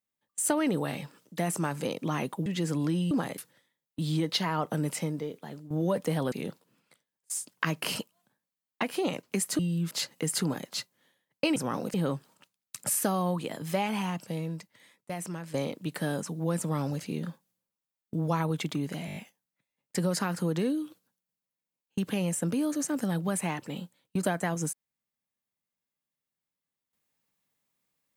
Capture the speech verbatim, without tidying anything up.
So anyway, that's my vent. Like, you just leave my, your child unattended. Like, what the hell is you? I can't. I can't. It's too. It's too much. Anything's wrong with you. So yeah, that happened. That's my vent, because what's wrong with you? Why would you do that? To go talk to a dude? He paying some bills or something? Like, what's happening? You thought that was a